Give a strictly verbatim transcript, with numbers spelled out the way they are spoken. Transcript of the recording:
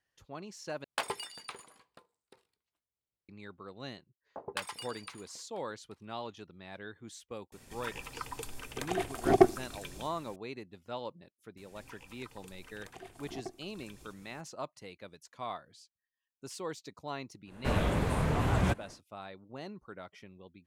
twenty-seven near Berlin. That's according to a source with knowledge of the matter who spoke with Reuters. The move would represent a long-awaited development for the electric vehicle maker, which is aiming for mass uptake of its cars. The source declined to be named and will not specify when production will begin.